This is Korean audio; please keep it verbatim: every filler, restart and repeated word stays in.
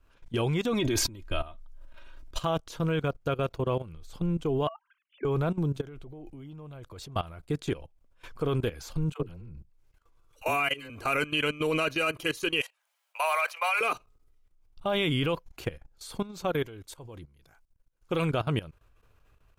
영의정이 됐으니까 파천을 갔다가 돌아온 선조와 현안 문제를 두고 의논할 것이 많았겠지요. 그런데 선조는 화인은 다른 일은 논하지 않겠으니 말하지 말라. 아예 이렇게 손사래를 쳐버립니다. 그런가 하면